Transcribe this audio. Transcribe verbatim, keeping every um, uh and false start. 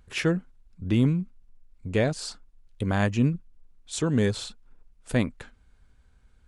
picture, dim, guess, imagine, surmise, think.